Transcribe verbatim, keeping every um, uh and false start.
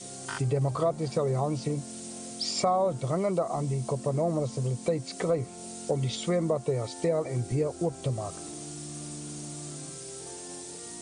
Die Demokratische Alliansie sal dringende aan die Kopanong munisipaliteit skryf om die swembad te herstel en weer oop te maak.